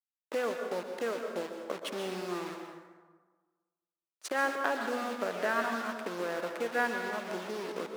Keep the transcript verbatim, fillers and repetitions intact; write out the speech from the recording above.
teokup teokup ocung i ngom. Cal adungu pa dano ma kiwero ki rangi ma bulu